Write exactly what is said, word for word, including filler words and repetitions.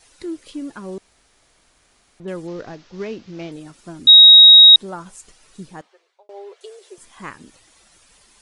took him a lot. There were a great many of them. At last he had them all in his hand.